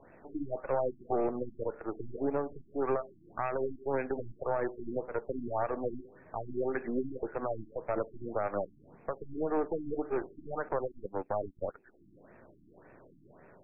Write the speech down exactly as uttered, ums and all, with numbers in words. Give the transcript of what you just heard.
മാത്രമായി പോകുന്ന തരത്തിൽ വിനോദത്തിലുള്ള ആളുകൾക്ക് വേണ്ടി മാത്രമായി പോകുന്ന തരത്തിൽ മാറുന്നതും ആളുകളുടെ ജീവൻ എടുക്കുന്ന അവസ്ഥ പലപ്പോഴും കാണാം. പക്ഷെ മൂന്ന് ദിവസം ഇവർ ക്രിസ്ത്യാനെ കൊലപ്പെടുന്നു പാലക്കാട്.